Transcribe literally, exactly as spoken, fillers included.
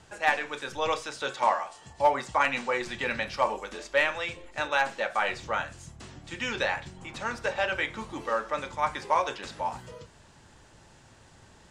Had it with his little sister Tara, always finding ways to get him in trouble with his family and laughed at by his friends. To do that, he turns the head of a cuckoo bird from the clock his father just bought.